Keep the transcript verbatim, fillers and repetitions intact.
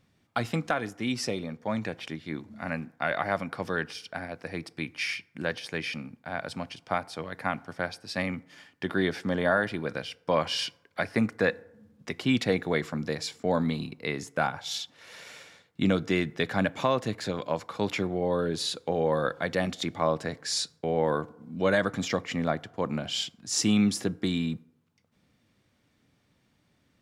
I think that is the salient point, actually, Hugh. And I, I haven't covered uh, the hate speech legislation uh, as much as Pat, so I can't profess the same degree of familiarity with it. But I think that the key takeaway from this for me is that, you know, the the kind of politics of, of culture wars or identity politics or whatever construction you like to put in it seems to be